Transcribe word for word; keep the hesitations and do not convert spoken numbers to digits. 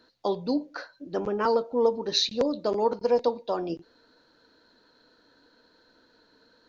El duc demanà la col·laboració de l'orde teutònic.